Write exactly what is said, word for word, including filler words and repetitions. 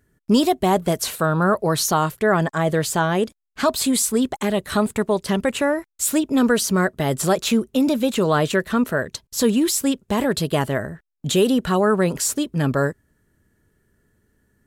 Need a bed that's firmer or softer on either side? Helps you sleep at a comfortable temperature? Sleep Number Smart Beds let you individualize your comfort, so you sleep better together. J D Power ranks Sleep Number